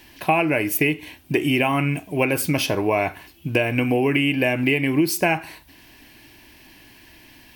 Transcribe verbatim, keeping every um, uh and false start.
کال راهیسې د ایران ولسمشر و. د نوموړي له مړینې وروسته